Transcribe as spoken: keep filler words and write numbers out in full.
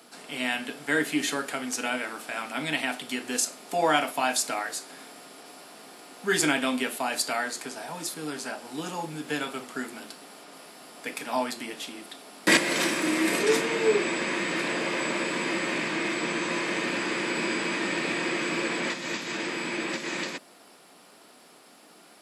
and very few shortcomings that I've ever found. I'm going to have to give this four out of five stars. Reason I don't give five stars because I always feel there's that little bit of improvement that could always be achieved.